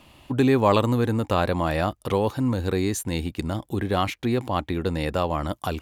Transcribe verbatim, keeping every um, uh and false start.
ബോളിവുഡിലെ വളർന്നുവരുന്ന താരമായ റോഹൻ മെഹ്റയെ സ്നേഹിക്കുന്ന ഒരു രാഷ്ട്രീയ പാർട്ടിയുടെ നേതാവാണ് അൽ.